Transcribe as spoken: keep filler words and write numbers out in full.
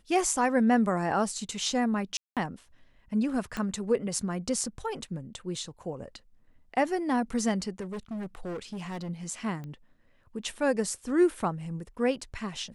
Yes, I remember I asked you to share my triumph, and you have come to witness my disappointment, we shall call it." Evan now presented the written report he had in his hand, which Fergus threw from him with great passion.